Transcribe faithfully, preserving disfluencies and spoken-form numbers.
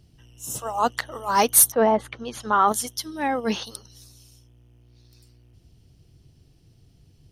Frog writes to ask Miss Mouse to marry him.